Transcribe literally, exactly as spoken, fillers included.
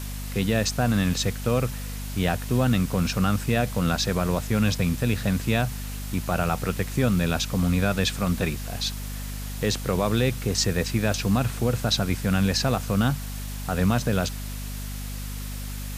que ya están en el sector y actúan en consonancia con las evaluaciones de inteligencia y para la protección de las comunidades fronterizas. Es probable que se decida sumar fuerzas adicionales a la zona, además de las